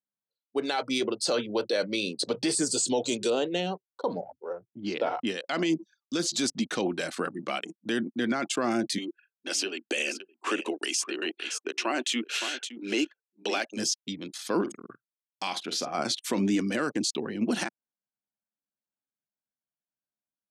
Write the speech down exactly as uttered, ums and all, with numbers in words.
would not be able to tell you what that means. But this is the smoking gun now? Come on, bro. Yeah, Stop. yeah. I mean, let's just decode that for everybody. They're they're not trying to necessarily ban critical race theory. They're trying to trying to make blackness even further ostracized from the American story. And what happened?